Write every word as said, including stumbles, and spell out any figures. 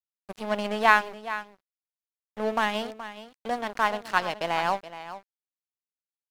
กินวันนี้หรือยังรู้ไหมเรื่องนั้นกลายเป็นข่าวใหญ่ไปแล้ว